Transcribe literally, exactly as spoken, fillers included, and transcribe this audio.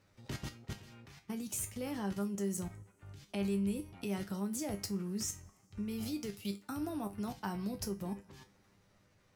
Alix Claire a vingt-deux ans. Elle est née et a grandi à Toulouse, mais vit depuis un an maintenant à Montauban,